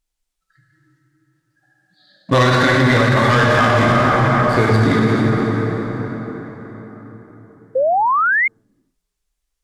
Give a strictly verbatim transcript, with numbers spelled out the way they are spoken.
Well, it's going to be like a hard copy, so to speak.